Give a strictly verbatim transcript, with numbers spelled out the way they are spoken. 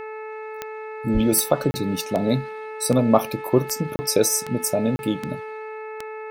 Julius fackelte nicht lange, sondern machte kurzen Prozess mit seinem Gegner.